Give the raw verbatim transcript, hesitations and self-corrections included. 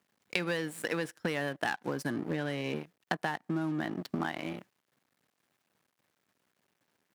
it was it was clear that that wasn't really, at that moment, my